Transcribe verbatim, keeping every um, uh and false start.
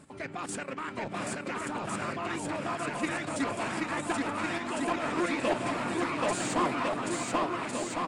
¿Qué pasa, hermano? ¿Qué pasa, hermano? Incomodaba el silencio, incomodaba el ruido, ruido, sonido, sonido, sonido.